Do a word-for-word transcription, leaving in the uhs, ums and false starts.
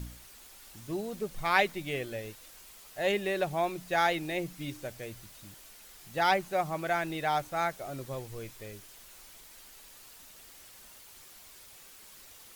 दूध फाटि गेल अछि एहि लेल हम चाय नहि पी सकैत छी जाहिसँ हमरा निराशाक अनुभव होइत अछि।